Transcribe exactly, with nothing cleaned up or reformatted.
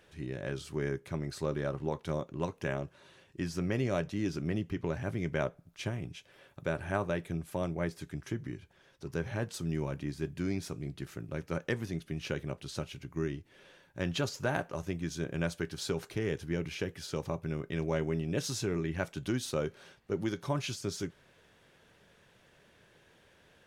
here as we're coming slowly out of lockdown is the many ideas that many people are having about change, about how they can find ways to contribute, that they've had some new ideas, they're doing something different, like the, everything's been shaken up to such a degree. And just that, I think, is an aspect of self-care, to be able to shake yourself up in a, in a way when you necessarily have to do so, but with a consciousness that